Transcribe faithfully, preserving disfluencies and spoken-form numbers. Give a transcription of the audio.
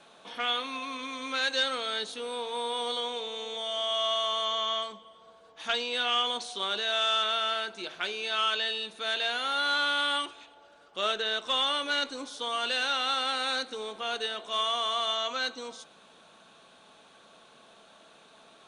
محمد رسول الله حي على الصلاة حي على الفلاح قد قامت الصلاة قد قامت الصلاة